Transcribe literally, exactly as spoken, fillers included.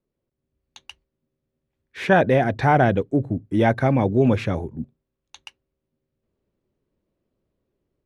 Sha ɗaya a tara da uku ya kama goma sha huɗu.